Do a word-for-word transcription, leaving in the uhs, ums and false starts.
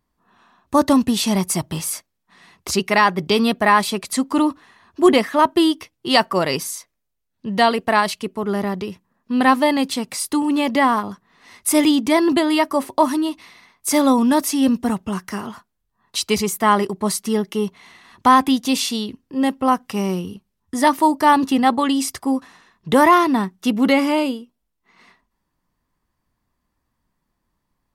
Potom píše recepis. Třikrát denně prášek cukru, bude chlapík jako rys. Dali prášky podle rady. Mraveneček stůně dál. Celý den byl jako v ohni, celou noc jim proplakal. Čtyři stáli u postýlky, pátý těší, neplakej. Zafoukám ti na bolístku, do rána ti bude hej.